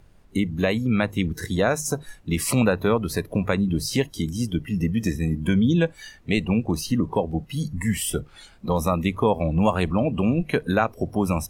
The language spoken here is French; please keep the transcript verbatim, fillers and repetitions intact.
et Blahi Mateutrias, les fondateurs de cette compagnie de cirque qui existe depuis le début des années deux mille, mais donc aussi le Corbeau Pie Gus. Dans un décor en noir et blanc, donc, là propose un